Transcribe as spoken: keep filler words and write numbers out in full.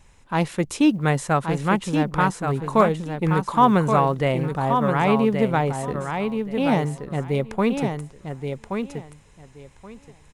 I fatigued myself as much as I possibly could in the commons all day by a variety of devices, and at the appointed